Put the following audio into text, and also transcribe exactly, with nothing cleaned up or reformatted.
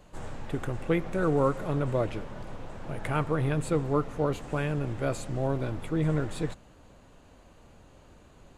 to complete their work on the budget. My comprehensive workforce plan invests more than three hundred sixty